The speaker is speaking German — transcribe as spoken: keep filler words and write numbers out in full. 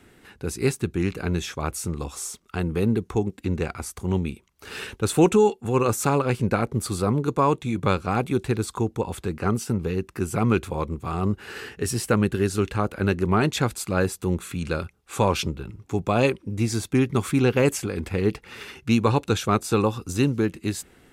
Das erste Bild eines schwarzen Lochs, ein Wendepunkt in der Astronomie. Das Foto wurde aus zahlreichen Daten zusammengebaut, die über Radioteleskope auf der ganzen Welt gesammelt worden waren. Es ist damit Resultat einer Gemeinschaftsleistung vieler Forschenden. Wobei dieses Bild noch viele Rätsel enthält, wie überhaupt das schwarze Loch Sinnbild ist